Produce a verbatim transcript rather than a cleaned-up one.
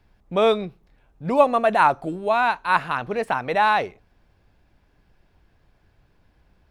มึงด้วงมามาด่ากูว่าอาหารผู้โดยสารไม่ได้